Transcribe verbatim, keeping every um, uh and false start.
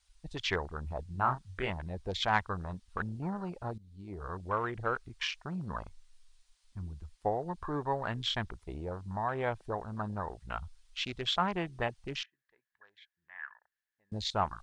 that the children had not been at the sacrament for nearly a year worried her extremely, and with the full approval and sympathy of Marya Philimonovna, she decided that this should take place now in the summer.